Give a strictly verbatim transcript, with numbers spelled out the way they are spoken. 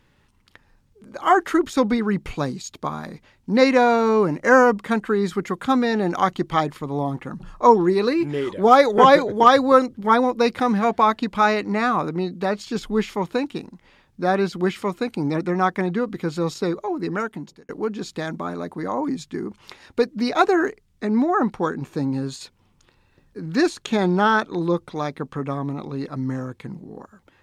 Our troops will be replaced by NATO and Arab countries, which will come in and occupy it for the long term. Oh, really? NATO. Why? Why? why won't? Why won't they come help occupy it now? I mean, that's just wishful thinking. That is wishful thinking. They're, they're not going to do it because they'll say, "Oh, the Americans did it. We'll just stand by like we always do." But the other and more important thing is, this cannot look like a predominantly American war.